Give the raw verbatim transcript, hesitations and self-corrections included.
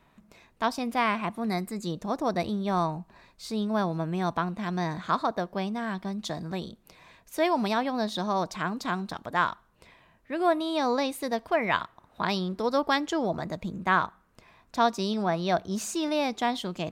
到现在还不能自己妥妥的应用，是因为我们没有帮他们好好的归纳跟整理，所以我们要用的时候常常找不到。如果你也有类似的困扰，欢迎多多关注我们的频道。超级英文也有一系列专属给